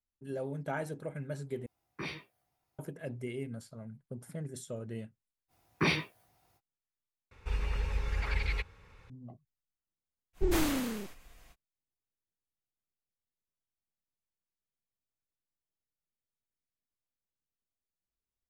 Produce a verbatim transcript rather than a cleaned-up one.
لو انت عايز تروح المسجد، مسافة قد ايه مثلا؟ كنت فين في السعودية؟ مم.